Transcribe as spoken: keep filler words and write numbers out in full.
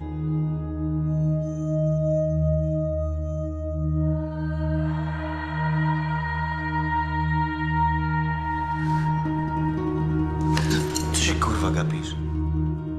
Co się kurwa gapisz?